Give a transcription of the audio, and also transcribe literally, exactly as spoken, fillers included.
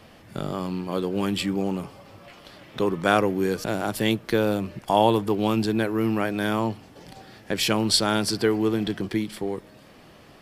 um, are the ones you want to go to battle with. Uh, I think uh, all of the ones in that room right now have shown signs that they're willing to compete for it.